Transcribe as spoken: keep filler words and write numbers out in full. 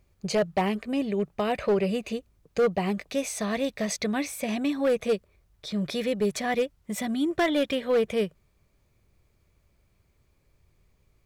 जब बैंक में लूटपाट हो रही थी तो बैंक के सारे कस्टमर सहमे हुए थे क्योंकि वे बेचारे ज़मीन पर लेटे हुए थे।